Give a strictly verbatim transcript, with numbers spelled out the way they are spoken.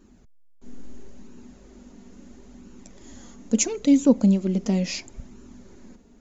почему ты из okko не вылетаешь